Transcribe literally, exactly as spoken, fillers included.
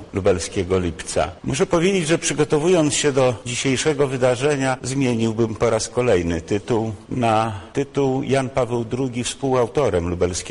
lubelskiego Lipca. Muszę powiedzieć, że przygotowując się do dzisiejszego wydarzenia, zmieniłbym po raz kolejny tytuł na tytuł Jan Paweł drugi współautorem lubelskiego